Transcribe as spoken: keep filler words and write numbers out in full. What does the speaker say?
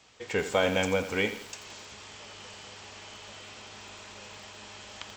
Victor five nine one three.